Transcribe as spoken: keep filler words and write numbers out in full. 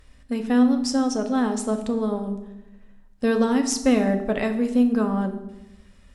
They found themselves at last left alone, their lives spared but everything gone.